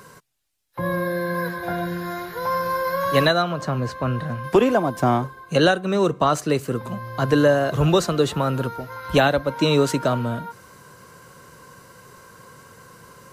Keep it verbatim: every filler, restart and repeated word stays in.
என்னதான் மச்சான் மிஸ் பண்றேன். புரியல மச்சான். எல்லாருக்குமே ஒரு பாஸ்ட் லைஃப் இருக்கும். அதுல ரொம்ப சந்தோஷமா இருந்திருப்போம். யாரை பத்தியும் யோசிக்காம